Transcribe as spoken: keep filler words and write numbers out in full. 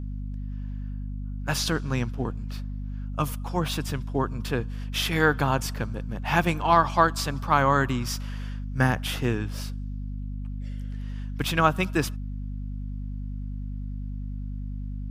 That's certainly important. Of course it's important to share God's commitment, having our hearts and priorities match His. But you know, I think this